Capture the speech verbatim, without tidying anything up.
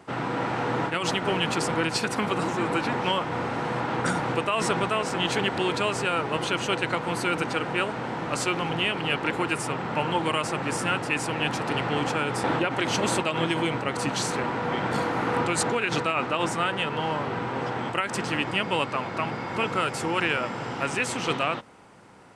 Я уже не помню, честно говоря, что там пытался заточить, но пытался, пытался, ничего не получалось. Я вообще в шоке, как он все это терпел. Особенно мне, мне приходится по много раз объяснять, если у меня что-то не получается. Я пришел сюда нулевым практически. То есть колледж, да, дал знания, но практики ведь не было там, там только теория, а здесь уже, да.